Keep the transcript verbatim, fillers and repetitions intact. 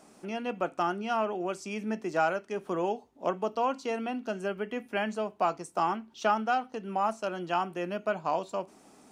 ने बरतानिया और ओवरसीज में तिजारत के फरोग और बतौर chairman conservative friends of Pakistan शानदार खिदमात सर अंजाम देने पर हाउस ऑफ